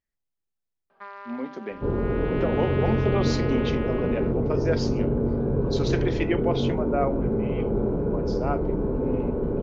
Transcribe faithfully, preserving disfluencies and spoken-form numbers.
Muito bem. Então, vamos fazer o seguinte, então, Daniela. Vou fazer assim, ó. Se você preferir, eu posso te mandar um e-mail, um WhatsApp, com